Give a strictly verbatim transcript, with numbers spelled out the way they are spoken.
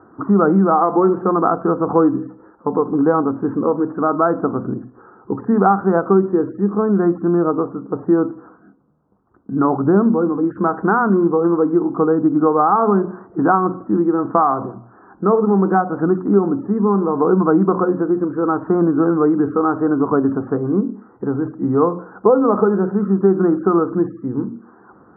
Ksiva Iva Arboim schon aber Asher Chodesh. Hat dort gelernt, dass zwischen Ofen mit Schwad weiß das nicht. Und Ksiva Achri Yakoitzi Esichoin, weißt du mir, dass das passiert noch dem, wo immer bei Yishma Knani, wo immer bei Yeru Kolede Gigoba Aaron, ist anders Ptiri gewinn Vater. Noch dem, wo man geht, dass er nicht ihr mit Zivon, weil wo immer bei Yiba Chodesh Rishim Shon Hasheni, so immer bei Yiba Shon Hasheni, so Chodesh Hasheni, das ist ihr. Wo immer bei Chodesh Hasheni steht, wenn ich soll das nicht Zivon.